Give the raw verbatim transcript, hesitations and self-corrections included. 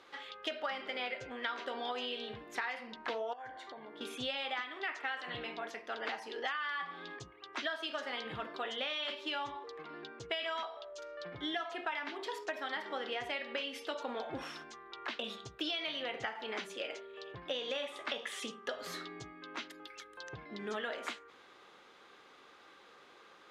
que pueden tener un automóvil, ¿sabes? Un Porsche, como quisieran, una casa en el mejor sector de la ciudad, los hijos en el mejor colegio, pero lo que para muchas personas podría ser visto como, uff, él tiene libertad financiera, él es exitoso, no lo es.